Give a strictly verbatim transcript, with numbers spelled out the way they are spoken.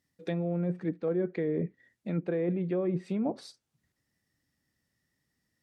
tengo un escritorio que entre él y yo hicimos